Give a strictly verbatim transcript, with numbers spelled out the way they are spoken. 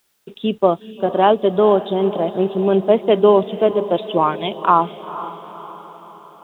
echipă către alte două centre, însumând peste două sute de persoane, a